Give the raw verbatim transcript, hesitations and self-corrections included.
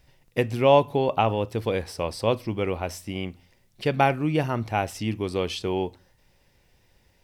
ادراک و عواطف و احساسات روبرو هستیم که بر روی هم تأثیر گذاشته و